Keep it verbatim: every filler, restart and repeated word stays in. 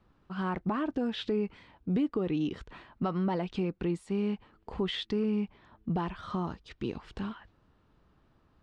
غر برداشته بگریخت و ملکه ابریزه کشته بر خاک بیفتاد.